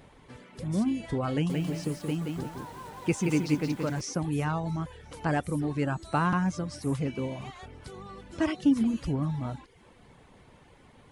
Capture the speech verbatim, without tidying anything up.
muito além do seu tempo, que se dedica de coração e alma para promover a paz ao seu redor. Para quem muito ama,